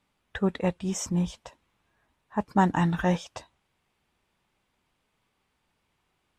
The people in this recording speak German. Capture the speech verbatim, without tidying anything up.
Tut er dies nicht, hat man ein Recht.